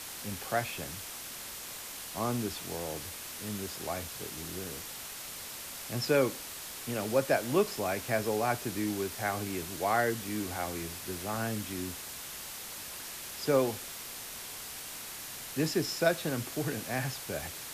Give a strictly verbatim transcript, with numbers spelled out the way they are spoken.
impression on this world, in this life that we live. And so, you know, what that looks like has a lot to do with how he has wired you, how he has designed you. So this is such an important aspect